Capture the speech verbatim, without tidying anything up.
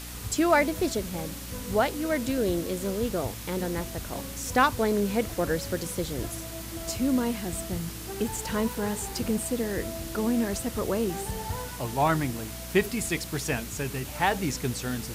To our division head, what you are doing is illegal and unethical. Stop blaming headquarters for decisions. To my husband, it's time for us to consider going our separate ways. Alarmingly, fifty-six percent said they'd had these concerns